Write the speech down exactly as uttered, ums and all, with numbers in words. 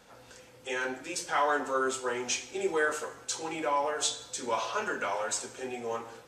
And these power inverters range anywhere from twenty dollars to one hundred dollars depending on